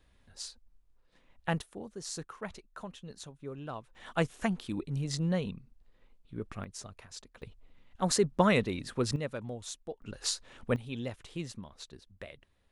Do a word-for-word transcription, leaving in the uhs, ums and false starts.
And for the Socratic continence of your love, I thank you in his name, he replied sarcastically. Alcibiades was never more spotless when he left his master's bed.